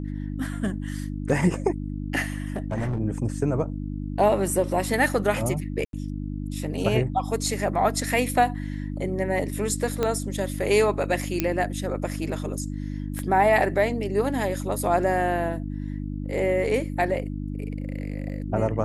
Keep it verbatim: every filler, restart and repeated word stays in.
هنعمل اللي في نفسنا بقى. اه بالظبط، عشان اخد راحتي في اه الباقي. عشان ايه؟ صحيح. ما اخدش خ... ما اقعدش خايفه ان ما الفلوس تخلص مش عارفه ايه وابقى بخيله. لا مش هبقى بخيله خلاص. معايا أربعين مليون هيخلصوا على آه ايه على آه على من اربع